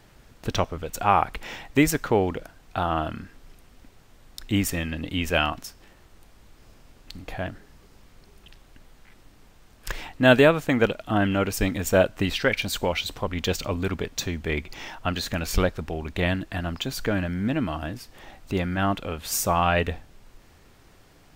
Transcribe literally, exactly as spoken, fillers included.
the top of its arc. These are called um, ease in and ease out. Okay. Now the other thing that I'm noticing is that the stretch and squash is probably just a little bit too big. I'm just going to select the board again, and I'm just going to minimize the amount of side